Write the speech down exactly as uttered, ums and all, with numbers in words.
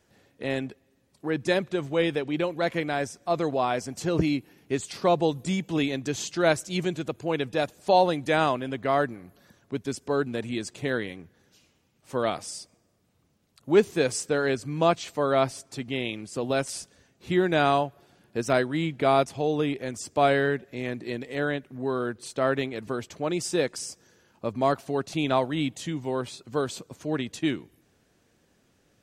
and redemptive way that we don't recognize otherwise until he is troubled deeply and distressed, even to the point of death, falling down in the garden with this burden that he is carrying for us. With this, there is much for us to gain. So let's hear now as I read God's holy, inspired, and inerrant word, starting at verse twenty-six of Mark fourteen. I'll read to verse, verse forty-two.